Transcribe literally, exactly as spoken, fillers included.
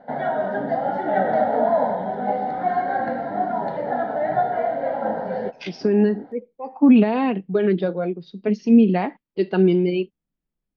그냥 원정되고 실력되고 Suena espectacular. Bueno, yo hago algo súper similar. Yo también me dedico